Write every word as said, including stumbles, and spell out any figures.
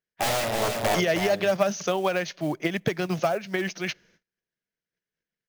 E aí a gravação era, tipo, ele pegando vários meios de transporte